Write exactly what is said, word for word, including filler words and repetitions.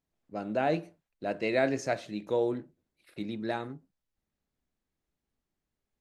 Van Dijk. Laterales Ashley Cole, Philipp Lahm.